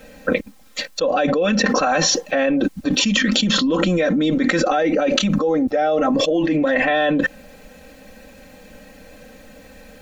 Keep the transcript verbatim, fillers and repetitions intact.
So I go into class and the teacher keeps looking at me because I, I keep going down. I'm holding my hand.